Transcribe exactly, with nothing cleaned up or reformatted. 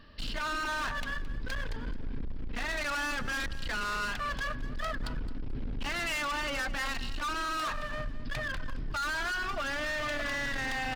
Shot! Taylor, back shot! Taylor, your best shot! Far away!